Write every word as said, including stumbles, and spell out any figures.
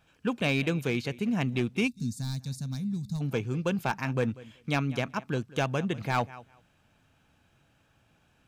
Lúc này đơn vị sẽ tiến hành điều tiết từ xa cho xe máy lưu thông về hướng bến phà An Bình nhằm giảm áp lực cho bến Đình Khao.